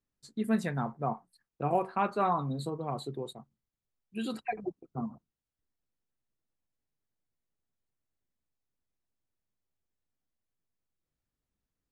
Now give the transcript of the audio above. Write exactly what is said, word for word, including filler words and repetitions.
一分钱拿不到，然后他这样能收多少是多少，我觉得这太过分了。